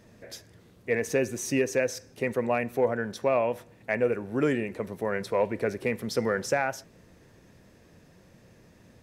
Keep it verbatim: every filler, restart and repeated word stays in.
and it says the C S S came from line four hundred twelve. I know that it really didn't come from four hundred twelve because it came from somewhere in S A S.